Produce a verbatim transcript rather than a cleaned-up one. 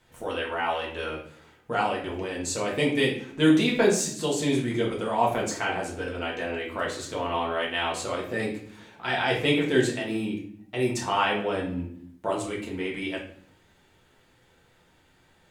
before they rallied to rallied to win. So I think they, their defense still seems to be good, but their offense kind of has a bit of an identity crisis going on right now. So I think I, I think if there's any any time when Brunswick can maybe